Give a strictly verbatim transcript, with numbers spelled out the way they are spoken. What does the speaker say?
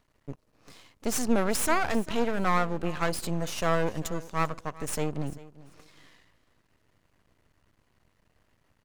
This is Marissa, and Peter and I will be hosting the show until five o'clock this evening.